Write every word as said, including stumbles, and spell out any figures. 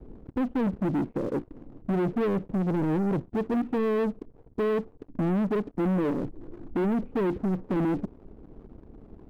especially T V shows. You will hear us talk about a lot of different shows, sports, music, and more. We make sure to talk so much